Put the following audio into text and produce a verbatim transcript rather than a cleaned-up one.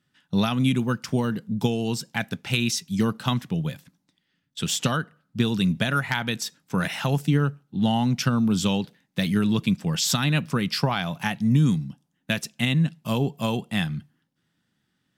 allowing you to work toward goals at the pace you're comfortable with. So start building better habits for a healthier, long-term result that you're looking for. Sign up for a trial at Noom. That's N O O M